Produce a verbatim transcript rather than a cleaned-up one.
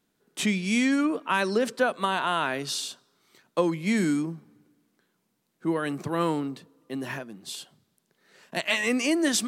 To you I lift up my eyes, O you who are enthroned in the heavens. And in this